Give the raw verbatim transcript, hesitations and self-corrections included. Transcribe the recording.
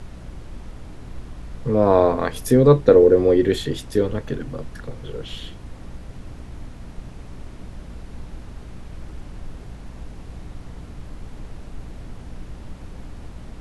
まあ、必要だったら俺もいるし、必要なければって感じだし。